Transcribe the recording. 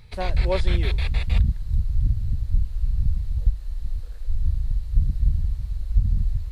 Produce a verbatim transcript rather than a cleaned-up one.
That wasn't you.